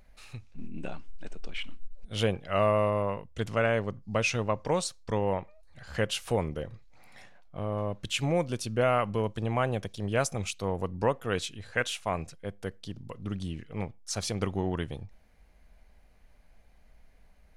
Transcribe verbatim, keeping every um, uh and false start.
Да, это точно. Жень, предваряя вот большой вопрос про хедж-фонды, почему для тебя было понимание таким ясным, что вот brokerage и хедж-фонд — это какие-то другие, ну, совсем другой уровень?